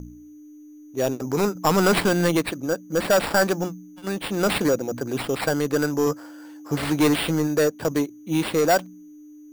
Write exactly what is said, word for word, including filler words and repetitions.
Yani bunun ama nasıl önüne geçip, mesela sence bunun için nasıl bir adım atabilir? Sosyal medyanın bu hızlı gelişiminde tabii iyi şeyler